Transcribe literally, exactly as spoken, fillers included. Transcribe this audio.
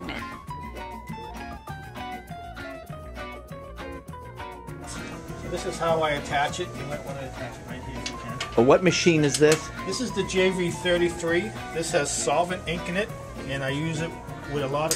This is how I attach it. You might want to attach it right here if you can. Well, what machine is this? This is the J V thirty-three. This has solvent ink in it, and I use it with a lot of